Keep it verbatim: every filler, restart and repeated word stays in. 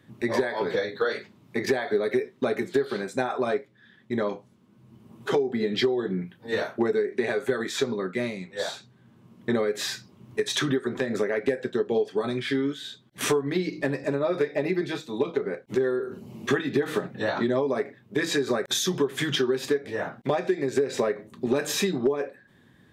Exactly. Oh, okay, great. Exactly. Like it, like it's different. It's not like, you know, Kobe and Jordan, yeah, where they, they have very similar games. Yeah. You know, it's it's two different things. Like I get that they're both running shoes. For me, and, and another thing, and even just the look of it, they're pretty different. Yeah. You know, like this is like super futuristic. Yeah. My thing is this, like, let's see what